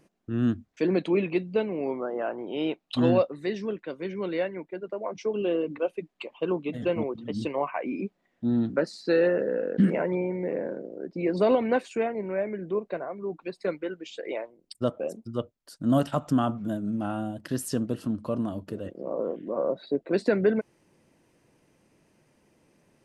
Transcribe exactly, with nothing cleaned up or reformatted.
امم فيلم طويل جدا، ويعني ايه امم هو فيجوال كفيجوال يعني وكده، طبعا شغل جرافيك حلو جدا وتحس ان هو حقيقي. امم بس آه، يعني م- ظلم نفسه يعني انه يعمل دور كان عامله كريستيان بيل بالش يعني. بالظبط فاهم. بالظبط ان هو يتحط مع مع كريستيان بيل في مقارنه او كده يعني. آه، بس كريستيان بيل